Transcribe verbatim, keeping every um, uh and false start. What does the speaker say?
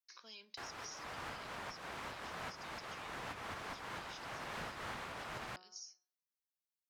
claim to specifically address regulations due to geographical determinations of the federal laws.